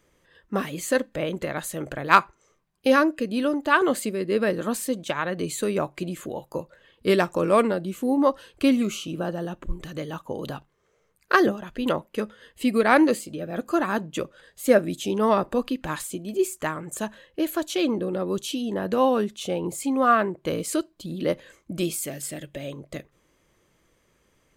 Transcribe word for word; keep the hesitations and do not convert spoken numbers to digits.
Ma il serpente era sempre là e anche di lontano si vedeva il rosseggiare dei suoi occhi di fuoco e la colonna di fumo che gli usciva dalla punta della coda. Allora Pinocchio, figurandosi di aver coraggio, si avvicinò a pochi passi di distanza e facendo una vocina dolce, insinuante e sottile, disse al serpente: